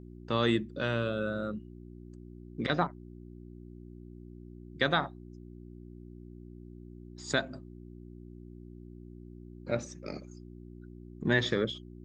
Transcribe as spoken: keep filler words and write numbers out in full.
طيب آه جدع. جدع. السقا. بس. ماشي يا باشا.